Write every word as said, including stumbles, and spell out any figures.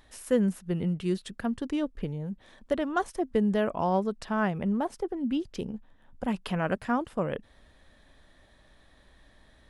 since been induced to come to the opinion that it must have been there all the time and must have been beating, but I cannot account for it.